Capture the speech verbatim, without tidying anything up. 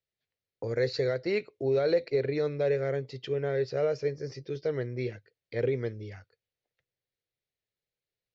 Horrexegatik, udalek herri ondare garrantzitsuena bezala zaintzen zituzten mendiak, herri-mendiak.